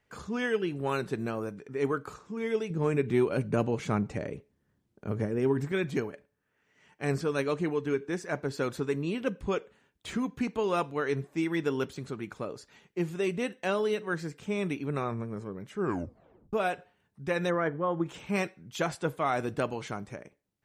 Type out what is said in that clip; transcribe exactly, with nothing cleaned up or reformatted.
clearly wanted to know that they were clearly going to do a double Shantae. Okay, they were going to do it. And so like, okay, we'll do it this episode. So they needed to put two people up where in theory the lip syncs would be close. If they did Elliot versus Candy, even though I don't think this would have been true, but then they were like, well, we can't justify the double Shantae.